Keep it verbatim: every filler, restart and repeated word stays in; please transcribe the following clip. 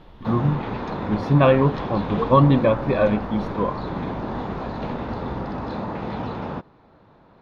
Bloom, le scénario prend de grandes libertés avec l'histoire.